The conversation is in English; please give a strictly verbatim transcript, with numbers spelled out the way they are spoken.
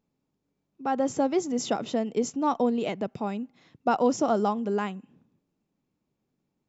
but the service disruption is not only at the point but also along the line